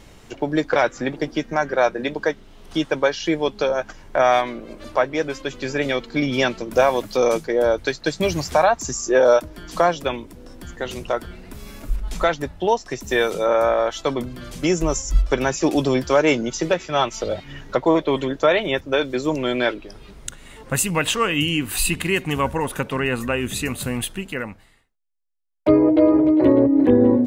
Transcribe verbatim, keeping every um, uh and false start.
публикации, либо какие-то награды, либо какие-то большие вот э, э, победы с точки зрения вот клиентов, да, вот, э, то есть, то есть нужно стараться э, в каждом, скажем так, в каждой плоскости, э, чтобы бизнес приносил удовлетворение, не всегда финансовое, какое-то удовлетворение, это дает безумную энергию. Спасибо большое. И секретный вопрос, который я задаю всем своим спикерам.